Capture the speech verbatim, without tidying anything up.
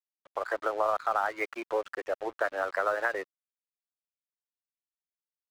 Por ejemplo, en Guadalajara hay equipos que se apuntan en Alcalá de Henares